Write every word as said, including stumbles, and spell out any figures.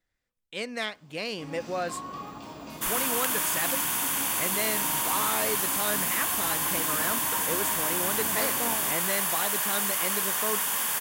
In that game, it was twenty-one to seven, and then by the time halftime came around, it was twenty-one to ten, and then by the time the end of the third